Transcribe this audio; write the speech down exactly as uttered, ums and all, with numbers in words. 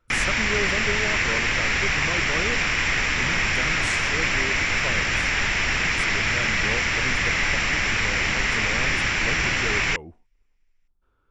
Seven years underwater all the time. Good for my boy. And that damn surgery of the clients. So the men brought down to the cockpit with their legs and arms and blood to Jericho.